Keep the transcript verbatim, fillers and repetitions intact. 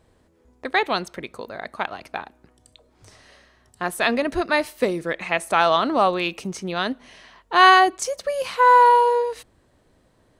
The red one's pretty cool though. I quite like that. Uh, so I'm going to put my favorite hairstyle on while we continue on. Uh, did we have...